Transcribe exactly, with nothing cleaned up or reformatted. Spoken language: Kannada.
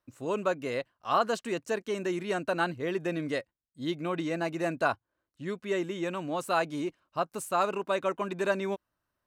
ಫೋನ್ ಬಗ್ಗೆ ಆದಷ್ಟು ಎಚ್ಚರ್ಕೆಯಿಂದ ಇರಿ ಅಂತ ನಾನ್ ಹೇಳಿದ್ದೆ ನಿಮ್ಗೆ. ಈಗ್ ನೋಡಿ ಏನಾಗಿದೆ ಅಂತ! ಯು.ಪಿ.ಐ.ಲಿ ಏನೋ ಮೋಸ ಆಗಿ ಹತ್ತ್ ಸಾವಿರ್ ರೂಪಾಯ್ ಕಳ್ಕೊಂಡಿದೀರ ನೀವು.